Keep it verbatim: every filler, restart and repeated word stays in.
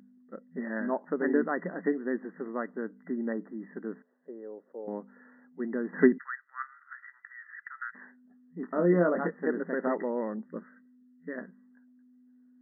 But yeah, not for the... And like, I think there's a sort of like the demakey sort of feel for Windows three point one, I think is kind of... Is oh yeah, like Hypnospace Outlaw and stuff. Yeah.